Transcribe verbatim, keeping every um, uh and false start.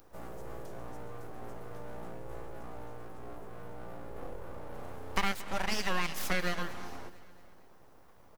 Transcurrido en cero